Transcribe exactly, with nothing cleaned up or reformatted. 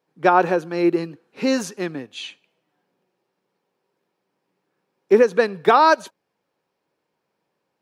God has made in His image. It has been God's